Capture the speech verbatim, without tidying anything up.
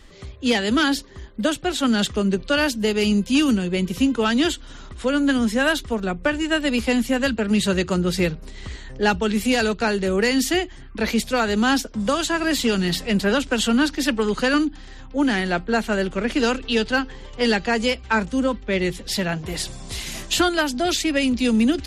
Y además, dos personas conductoras de veintiuno y veinticinco años fueron denunciadas por la pérdida de vigencia del permiso de conducir. La policía local de Ourense registró además dos agresiones entre dos personas que se produjeron, una en la Plaza del Corregidor y otra en la calle Arturo Pérez Serantes. Son las dos y veintiún minutos.